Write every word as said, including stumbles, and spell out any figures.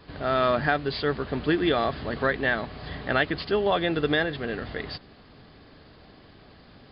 uh, have the server completely off, like right now, and I could still log into the management interface.